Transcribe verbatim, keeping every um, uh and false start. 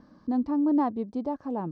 नोंथांमोना बिब्दि दाखालाम.